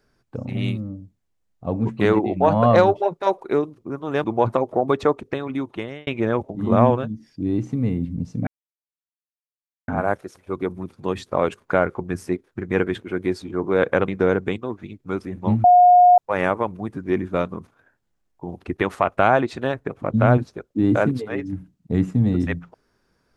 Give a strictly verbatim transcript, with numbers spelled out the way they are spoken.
Sim, Então, alguns porque o poderes Mortal, é o novos. Mortal, eu, eu não lembro, o Mortal Kombat é o que tem o Liu Kang, né? O Kung Lao, né? Isso, esse mesmo, esse mesmo. Caraca, esse jogo é muito nostálgico, cara. Comecei, a primeira vez que eu joguei esse jogo, eu era, ainda era bem novinho com meus irmãos. Uhum. Acompanhava muito deles lá no. Com, que tem o Fatality, né? Tem o Fatality, Isso, tem o esse Fatality, não é isso? mesmo, esse Eu mesmo. sempre.